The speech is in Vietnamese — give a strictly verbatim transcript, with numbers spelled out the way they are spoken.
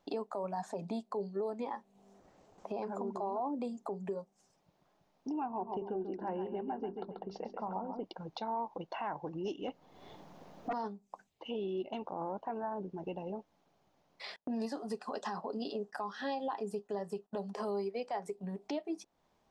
yêu cầu là phải đi cùng luôn ấy ạ. Thì em à, không có rồi. đi cùng được. Nhưng mà họp thì thường chị thấy nếu mà dịch thuật thì sẽ có dịch ở cho hội thảo, hội nghị ấy. Vâng. Thì em có tham gia được mấy cái đấy không? Ví dụ dịch hội thảo hội nghị có hai loại dịch là dịch đồng thời với cả dịch nối tiếp ấy chị.